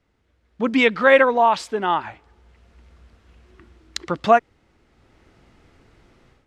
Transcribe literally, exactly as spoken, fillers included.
would be a greater loss than I. Perplexed.